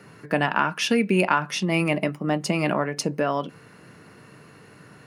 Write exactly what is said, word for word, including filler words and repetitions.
going to actually be actioning and implementing in order to build